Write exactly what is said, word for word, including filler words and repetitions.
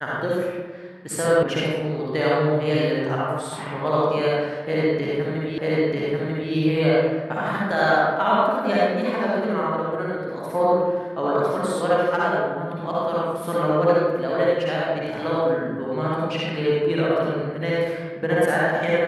الطفل بسبب مشاكل أمه، تلاقي أمه هي اللي بتعرّفه الصح من الغلط، هي هي اللي بتهتم بيه هي اللي بتهتم بيه، هي حتى أعتقد يعني دي حاجة بتيجي من عند ربنا إن الأطفال أو الأطفال الصغيرة بتتعلق بأمهاتهم أكتر، خصوصًا لو الولد الأولاني مش عارف بيتعلقوا بال بأمهاتهم بشكل كبير أكتر من البنات، البنات ساعات أحيانًا